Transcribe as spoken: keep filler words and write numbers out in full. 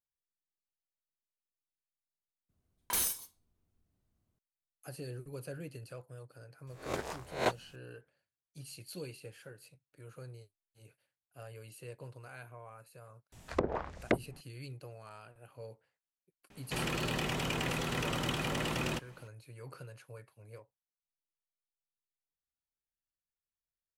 而且如果在瑞典交朋友，可能他们更注重的是一起做一些事情，比如说你你呃有一些共同的爱好啊，像打一些体育运动啊，然后一起就是可能就有可能成为朋友。